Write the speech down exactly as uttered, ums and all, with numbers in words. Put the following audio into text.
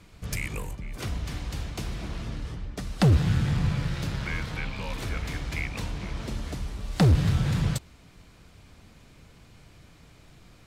Tino. Desde el norte argentino.